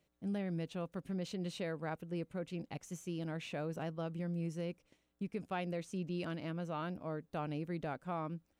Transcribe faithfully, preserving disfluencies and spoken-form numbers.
And Larry Mitchell, for permission to share Rapidly Approaching Ecstasy in our shows. I love your music. You can find their C D on Amazon or Don Avery dot com.